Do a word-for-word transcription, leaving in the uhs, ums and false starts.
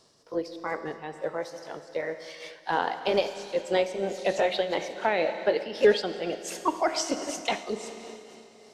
police department has their horses downstairs, uh, and it's it's nice and it's actually nice and quiet. But if you hear something, it's the horses downstairs.